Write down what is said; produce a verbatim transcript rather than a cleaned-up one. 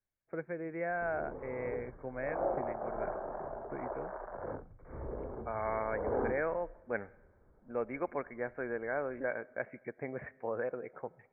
Preferiría eh, comer sin engordar. ¿Tú y tú? Ah, yo creo, bueno, lo digo porque ya soy delgado, ya así que tengo ese poder de comer.